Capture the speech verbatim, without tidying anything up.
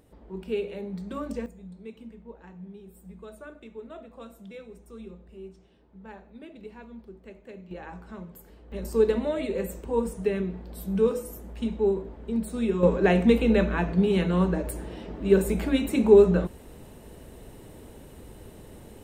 Okay, and don't just be making people admit, because some people, not because they will steal your page, but maybe they haven't protected their accounts. And so the more you expose them to those people into your, like making them admin and all that, your security goes down.